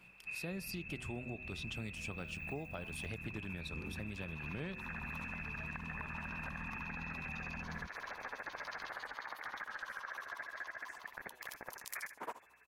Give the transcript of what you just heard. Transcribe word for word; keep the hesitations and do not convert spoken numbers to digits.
센스 있게 좋은 곡도 신청해 주셔가지고 바이러스 해피 들으면서 또 세미자매님을